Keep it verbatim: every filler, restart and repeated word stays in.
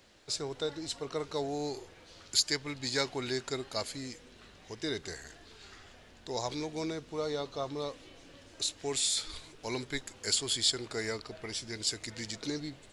ऐसे होता है तो इस प्रकार का वो स्टेपल वीज़ा को लेकर काफ़ी होते रहते हैं। तो हम लोगों ने पूरा यहाँ का हमारा स्पोर्ट्स ओलंपिक एसोसिएशन का यहाँ का प्रेसिडेंट सेक्रेटरी जितने भी